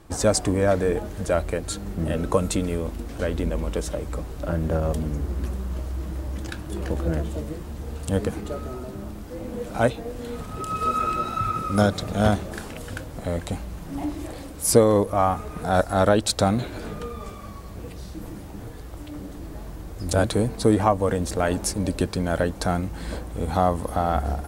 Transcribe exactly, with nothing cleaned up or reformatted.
It's just to wear the jacket mm. and continue riding the motorcycle. And um, okay. Okay. Hi. That. Uh, okay. So uh, a, a right turn. That way. So you have orange lights indicating a right turn. You have uh,